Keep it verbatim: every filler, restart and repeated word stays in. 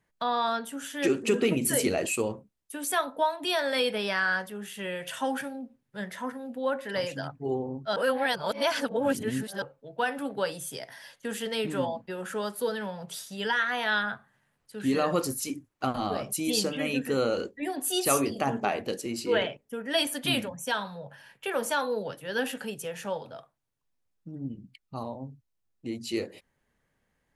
呃，就是就就比如说，对你自己对，来说，就像光电类的呀，就是超声，嗯，超声波之超声类的。波，呃，我也不是，我那我我其实数学嗯的，我关注过一些，就是那种，嗯，比如说做那种提拉呀，就是疲劳或者鸡啊、对，鸡生那一紧致就是个用机胶原器，就是蛋白的这些，对，就是类似这种嗯项目，这种项目我觉得是可以接受的。嗯，好，理解。